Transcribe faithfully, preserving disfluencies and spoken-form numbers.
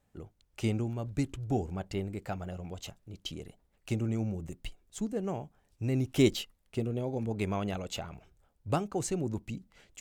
lo kendo mabet bor matin gi kama ne rombo cha nitiere, kendo ne omodho pi. Sudhe no ne nikech kendo ne ogombo gima onyalo chamo. Bang' ka osemodho pi,